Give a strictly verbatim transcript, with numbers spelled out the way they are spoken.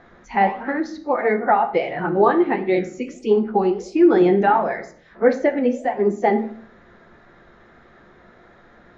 T E D first quarter profit of one hundred sixteen point two million dollars, or seventy-seven cents